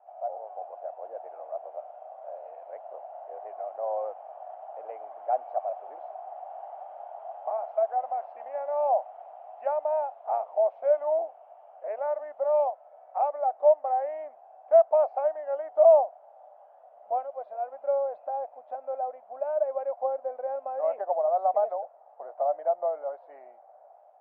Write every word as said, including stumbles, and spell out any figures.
Paco, como se apoya, tiene los brazos eh, rectos. Es decir, no, no le engancha para subirse. Va a sacar Maximiano. Llama a José Lu. El árbitro habla con Brahim. ¿Qué pasa ahí, Miguelito? Bueno, pues el árbitro está escuchando el auricular. Hay varios jugadores del Real Madrid. No, es que como le dan la mano, pues estaba mirando a ver si...